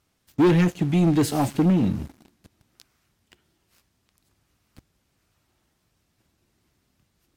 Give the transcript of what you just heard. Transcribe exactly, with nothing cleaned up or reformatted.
Where have you been this afternoon?